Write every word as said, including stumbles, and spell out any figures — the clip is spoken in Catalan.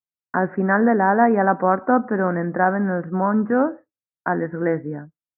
Al final de l'ala hi ha la porta per on entraven els monjos a l'església.